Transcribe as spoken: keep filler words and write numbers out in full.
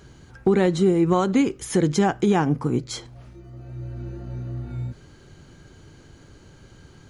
Uređuje i vodi Srđa Janković.